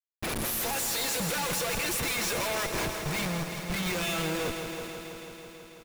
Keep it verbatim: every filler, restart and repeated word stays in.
fuss is about. So I guess these are the the uh